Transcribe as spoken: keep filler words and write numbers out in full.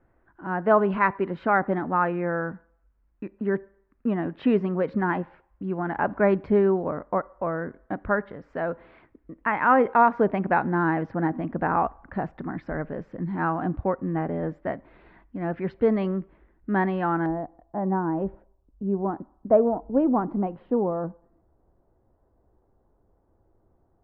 uh, they'll be happy to sharpen it while you're you're you know choosing which knife you want to upgrade to or or, or purchase. So I also think about knives when I think about customer service and how important that is. That you know if you're spending money on a, a knife, you want they want we want to make sure